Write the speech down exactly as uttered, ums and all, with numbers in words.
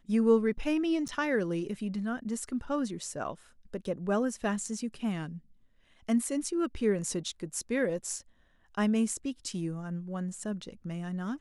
You will repay me entirely if you do not discompose yourself, but get well as fast as you can. And since you appear in such good spirits, I may speak to you on one subject, may I not?"